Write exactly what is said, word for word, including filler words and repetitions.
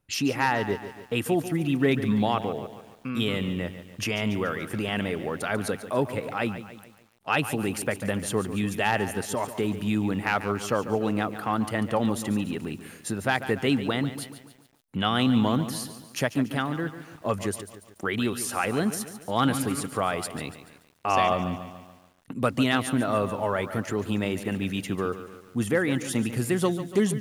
she had a full three D rigged model in January for the Anime Awards. I was like, okay, I I fully expected them to sort of use that as the soft debut and have her start rolling out content almost immediately. So the fact that they went nine months checking the calendar of just radio silence honestly surprised me. Um, but the announcement of, all right, Crunchyroll Hime is going to be VTuber was very interesting because there's a there's